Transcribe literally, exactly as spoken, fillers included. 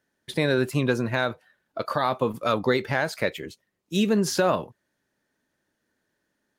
understand that the team doesn't have a crop of, of great pass catchers. Even so,